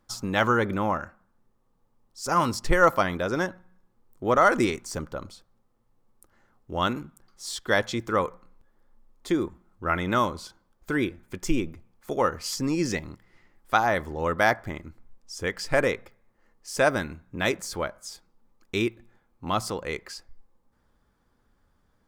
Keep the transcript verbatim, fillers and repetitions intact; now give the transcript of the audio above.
never ignore. Sounds terrifying, doesn't it? What are the eight symptoms? one. Scratchy throat. two. Runny nose. three. Fatigue. four. Sneezing. five. Lower back pain. six. Headache. seven. Night sweats. eight. Muscle aches.